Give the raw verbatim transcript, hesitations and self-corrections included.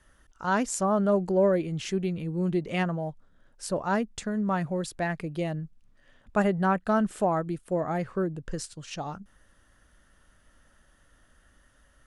I saw no glory in shooting a wounded animal, so I turned my horse back again, but had not gone far before I heard the pistol shot.